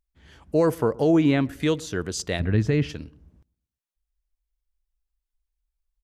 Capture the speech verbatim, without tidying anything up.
or for O E M field service standardization.